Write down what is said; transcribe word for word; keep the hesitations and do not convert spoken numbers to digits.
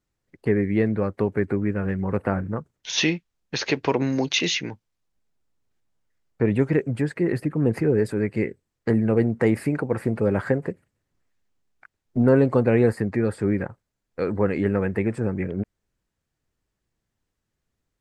que viviendo a tope tu vida de mortal, ¿no? Sí, es que por muchísimo. Pero yo creo, yo es que estoy convencido de eso, de que el noventa y cinco por ciento de la gente no le encontraría el sentido a su vida. Eh, Bueno, y el noventa y ocho también.